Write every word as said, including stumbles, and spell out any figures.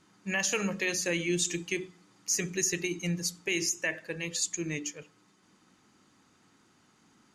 Natural materials are used to keep simplicity in the space that connects to nature.